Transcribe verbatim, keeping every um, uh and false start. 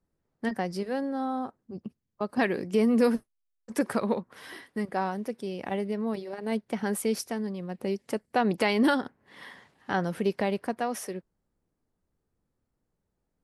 なんか自分のわかる言動とかを、なんかあの時あれでもう言わないって反省したのにまた言っちゃったみたいな、あの振り返り方をする